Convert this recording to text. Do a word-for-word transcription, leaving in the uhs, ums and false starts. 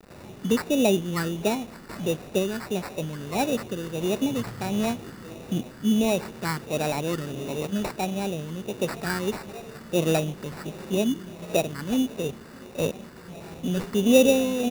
Dice la igualdad de todas las comunidades, pero el gobierno de España no está por la labor. El gobierno de España lo único que está es por la imposición permanente. Eh, nos pidieron